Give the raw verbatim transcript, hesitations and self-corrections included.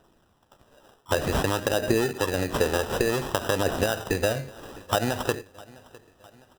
El sistema operatiu s'organitza a arxius, a forma jeràrquica, en una